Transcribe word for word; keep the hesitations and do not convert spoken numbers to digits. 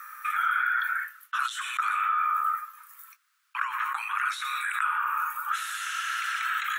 한순간 얼어붙고 말았습니다.